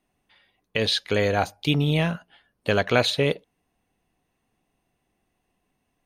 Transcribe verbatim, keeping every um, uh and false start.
Scleractinia de la clase